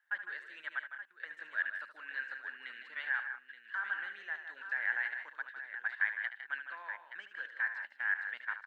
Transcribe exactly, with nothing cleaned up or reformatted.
ถ้า ยู เอส ดี เนี่ยมันเป็นเสมือนสกุลเงินสกุลหนึ่งใช่ไหมครับถ้ามันไม่มีแรงจูงใจอะไรให้คนมาถือมาใช้เนี่ยมันก็ไม่เกิดการใช้งานใช่ไหมครับ